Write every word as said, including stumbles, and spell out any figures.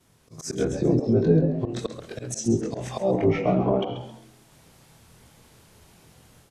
Oxidationsmittel und wird ergänzend auf Haut und Schleimhäute.